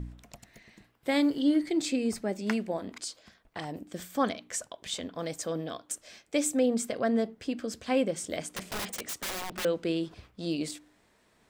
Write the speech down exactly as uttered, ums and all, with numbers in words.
Then you can choose whether you want um, the phonics option on it or not. This means that when the pupils play this list, the phonetic spelling will be used